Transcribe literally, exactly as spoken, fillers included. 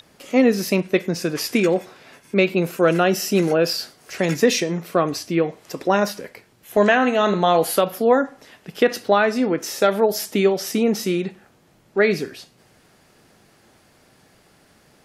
and is the same thickness of the steel, making for a nice seamless transition from steel to plastic. For mounting on the model subfloor, the kit supplies you with several steel C N C'd razors.